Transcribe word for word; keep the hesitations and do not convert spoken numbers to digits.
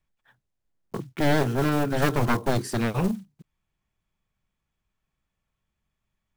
Ok, je, déjà ton parcours est excellent.